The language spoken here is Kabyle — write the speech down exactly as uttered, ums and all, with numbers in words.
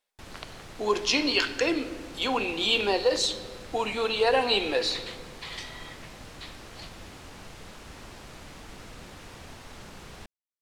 Urǧin yeqqim yiwen n yimalas ur yuri ara yemma-s.